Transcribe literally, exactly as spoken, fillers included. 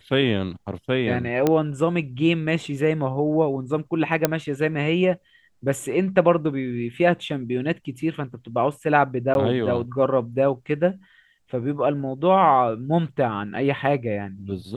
حرفيا حرفيا. يعني هو نظام الجيم ماشي زي ما هو، ونظام كل حاجة ماشية زي ما هي، بس انت برضو بي- فيها شامبيونات كتير، فانت بتبقى عاوز تلعب بده وبده ايوه وتجرب ده وكده، فبيبقى الموضوع ممتع عن اي حاجة يعني.